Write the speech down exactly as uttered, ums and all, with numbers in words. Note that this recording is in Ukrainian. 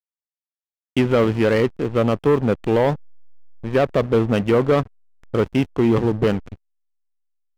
І за взірець, за натурне тло взята безнадьога російської глибинки.